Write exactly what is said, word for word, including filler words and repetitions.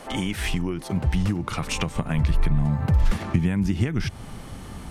E-Fuels und Biokraftstoffe eigentlich genau? Wie werden sie hergestellt?